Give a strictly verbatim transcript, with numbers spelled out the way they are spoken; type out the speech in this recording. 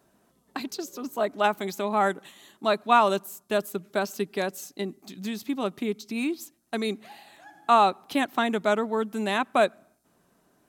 I just was like laughing so hard. I'm like, wow, that's that's the best it gets. And do these people have P H Ds? I mean, uh, can't find a better word than that. But